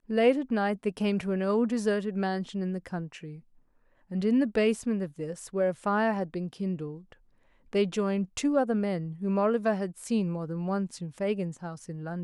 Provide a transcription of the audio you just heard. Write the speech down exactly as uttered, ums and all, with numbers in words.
Late at night they came to an old deserted mansion in the country, and in the basement of this, where a fire had been kindled, they joined two other men whom Oliver had seen more than once in Fagin's house in London.